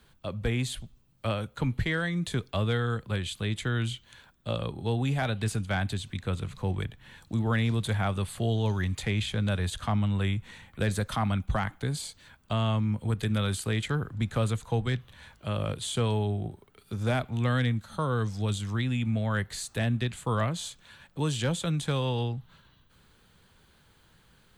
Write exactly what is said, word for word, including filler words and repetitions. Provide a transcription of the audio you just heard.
uh, based uh, comparing to other legislatures. Uh, well, we had a disadvantage because of COVID. We weren't able to have the full orientation that is commonly, that is a common practice um, within the legislature because of COVID. Uh, so that learning curve was really more extended for us. It was just until